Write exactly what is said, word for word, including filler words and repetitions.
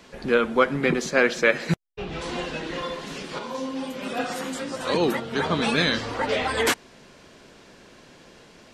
Ya buat beni serse. Oh, you're coming there.